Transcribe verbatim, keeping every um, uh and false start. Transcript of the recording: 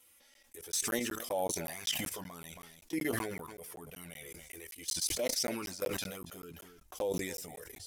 If a stranger calls and asks you for money, do your homework before donating, and if you suspect someone is up to no good, call the authorities.